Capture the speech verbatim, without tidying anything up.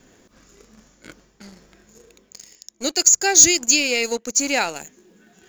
ну так скажи где я его потеряла